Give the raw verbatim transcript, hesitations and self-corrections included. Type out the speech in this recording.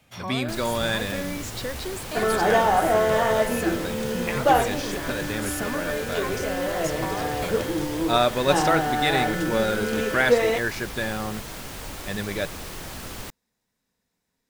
the beams going and churches and just kind of and doing a shit ton of damage to them right after that. Uh, but let's start at the beginning, which was we crashed the airship down, and then we got